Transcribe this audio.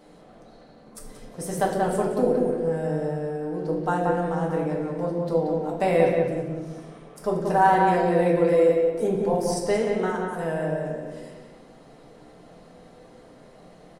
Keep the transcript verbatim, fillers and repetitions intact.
Questa è stata una fortuna, eh, ho avuto un padre e una madre che erano molto aperti, contrari alle regole imposte, ma eh,